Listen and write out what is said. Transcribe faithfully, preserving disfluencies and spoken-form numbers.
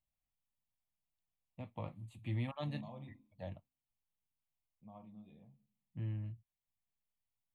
やっぱ微妙なんじゃね周り、みたいな。周りので。うん。